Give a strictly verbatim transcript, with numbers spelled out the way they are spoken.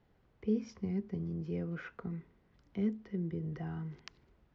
песня это не девушка это беда